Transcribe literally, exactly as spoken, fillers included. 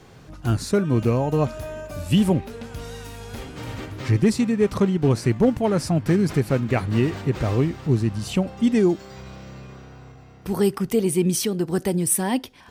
Un seul mot d'ordre, vivons. J'ai décidé d'être libre, c'est bon pour la santé de Stéphane Garnier est paru aux éditions Idéo. Pour écouter les émissions de Bretagne cinq,